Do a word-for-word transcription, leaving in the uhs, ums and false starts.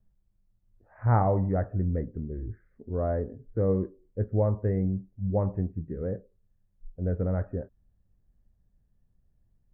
how you actually make the move, right? So it's one thing wanting to do it, and there's an actually